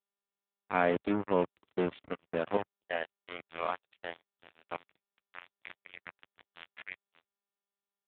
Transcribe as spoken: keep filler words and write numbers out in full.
I do hope this I hope that you will understand that the document